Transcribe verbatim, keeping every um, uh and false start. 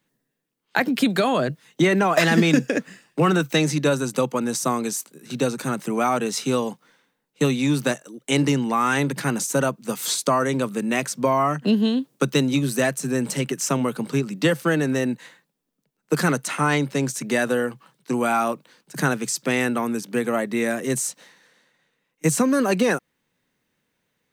I can keep going. Yeah, no, and I mean, one of the things he does that's dope on this song is he does it kind of throughout is he'll he'll use that ending line to kind of set up the starting of the next bar, mm-hmm. but then use that to then take it somewhere completely different, and then the kind of tying things together throughout to kind of expand on this bigger idea. It's it's something, again,